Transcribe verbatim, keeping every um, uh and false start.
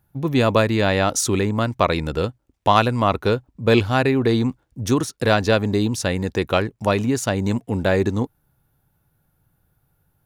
Arab വ്യാപാരിയായ Sulaiman പറയുന്നത്, പാലന്മാർക്ക് ബൽഹാരയുടെയും ജുർസ് രാജാവിന്റെയും സൈന്യത്തേക്കാൾ വലിയ സൈന്യം ഉണ്ടായിരുന്നു.